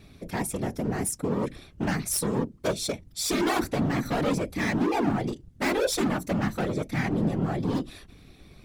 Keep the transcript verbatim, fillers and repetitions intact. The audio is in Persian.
تحصیلات مذکور محسوب بشه. شناخت مخارج تامین مالی. برای شناخت مخارج تامین مالی